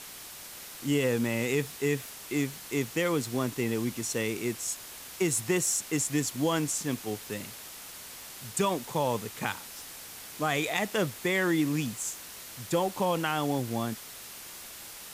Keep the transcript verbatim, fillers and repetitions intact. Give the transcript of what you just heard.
Yeah, man. If if if if there was one thing that we could say, it's it's this it's this one simple thing. Don't call the cops. Like, at the very least, don't call nine one one.